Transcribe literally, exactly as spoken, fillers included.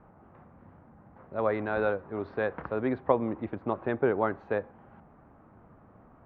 That way you know that it will set. So the biggest problem, if it's not tempered, it won't set.